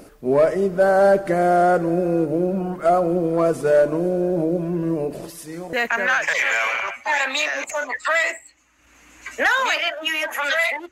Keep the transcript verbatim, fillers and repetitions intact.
وإذا كانوهم أو وزنوهم يخسرون. I'm not sure. Got a mute from the truth? No, I didn't mute you from the truth.